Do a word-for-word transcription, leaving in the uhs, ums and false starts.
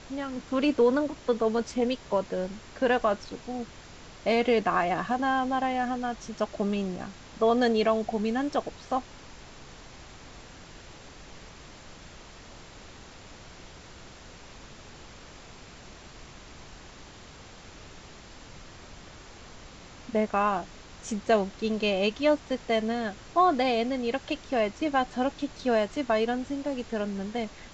그냥 둘이 노는 것도 너무 재밌거든. 그래가지고 애를 낳아야 하나 말아야 하나 진짜 고민이야. 너는 이런 고민 한 적 없어? 내가 진짜 웃긴 게 애기였을 때는 어, 내 애는 이렇게 키워야지, 막 저렇게 키워야지, 막 이런 생각이 들었는데